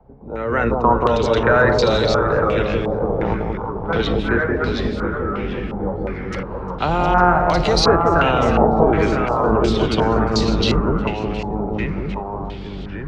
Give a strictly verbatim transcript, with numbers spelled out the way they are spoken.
Uh, ran the time trials okay, so uh, I guess it um, probably just spend a bit more time in the gym.